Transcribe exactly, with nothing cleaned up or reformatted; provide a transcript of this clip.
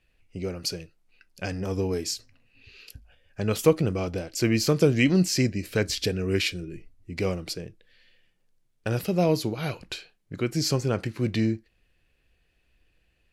You get what I'm saying? And other ways. And I was talking about that. So we sometimes we even see the effects generationally. You get what I'm saying? And I thought that was wild. Because this is something that people do